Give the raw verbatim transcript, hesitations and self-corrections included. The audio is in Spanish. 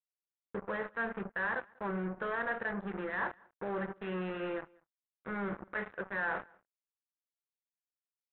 tú puedes transitar con toda la tranquilidad porque, pues, o sea,